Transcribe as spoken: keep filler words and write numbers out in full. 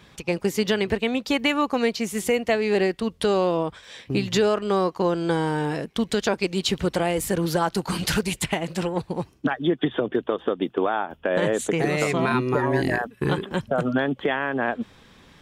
in questi giorni, perché mi chiedevo come ci si sente a vivere tutto il giorno con uh, tutto ciò che dici potrà essere usato contro di te, Drew. Ma io ci sono piuttosto abituata, eh, eh, sì, perché eh, sono, mamma mia. sono un'anziana.